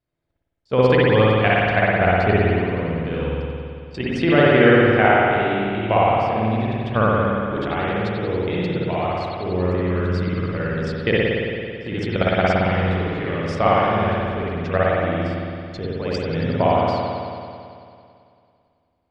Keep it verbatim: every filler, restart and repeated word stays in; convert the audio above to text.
So let's take a look at detective activity we're going to build. So you can see right here we have a, a box, and we need to determine which items go into the box for the emergency preparedness kit. So you can see that I have some items over here on the side, and I can click and drag these to place them in the box.